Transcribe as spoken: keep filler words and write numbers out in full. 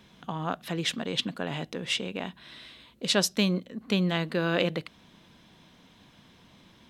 a felismerésnek a lehetősége. És az tény, tényleg érdekes.